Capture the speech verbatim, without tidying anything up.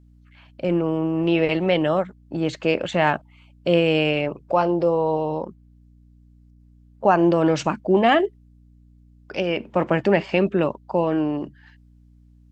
en un nivel menor. Y es que, o sea, eh, cuando, cuando nos vacunan, eh, por ponerte un ejemplo, con